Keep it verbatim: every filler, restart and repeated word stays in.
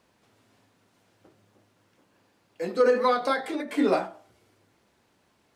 Então ele vai estar aquele lá.